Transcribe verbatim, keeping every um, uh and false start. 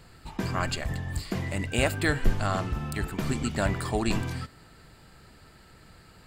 project. And after um, you're completely done coding